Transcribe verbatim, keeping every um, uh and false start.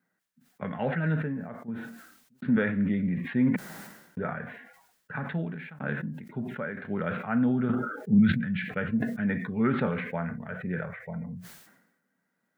Beim Aufladen von den Akkus müssen wir hingegen die Zink als Kathode schalten, die Kupferelektrode als Anode und müssen entsprechend eine größere Spannung als die Leerlaufspannung